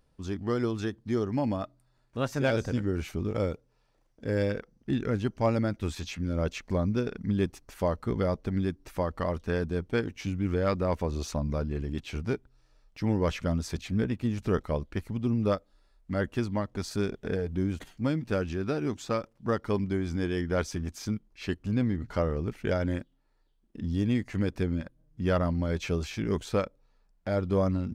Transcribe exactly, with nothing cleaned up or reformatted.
böyle olacak diyorum ama siyasi görüş olur. Evet. Ee, önce parlamento seçimleri açıklandı. Millet İttifakı ve hatta Millet İttifakı artı H D P üç yüz bir veya daha fazla sandalyeyle geçirdi. Cumhurbaşkanlığı seçimleri ikinci tura kaldı. Peki bu durumda Merkez Bankası e, döviz tutmayı mı tercih eder, yoksa bırakalım döviz nereye giderse gitsin şeklinde mi bir karar alır? Yani yeni hükümete mi yaranmaya çalışır, yoksa Erdoğan'ın